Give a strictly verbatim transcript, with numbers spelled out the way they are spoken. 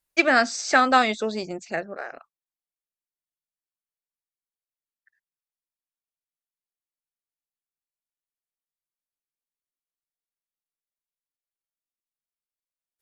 基本上相当于说是已经猜出来了。